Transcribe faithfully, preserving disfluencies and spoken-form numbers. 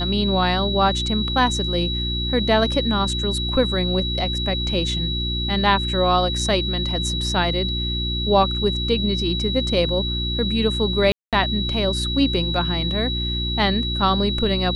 meanwhile watched him placidly, her delicate nostrils quivering with expectation, and after all excitement had subsided, walked with dignity to the table, her beautiful gray satin tail sweeping behind her, and, calmly putting up